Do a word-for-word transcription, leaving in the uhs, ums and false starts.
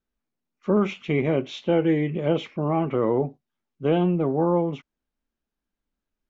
First he had studied Esperanto, then the world's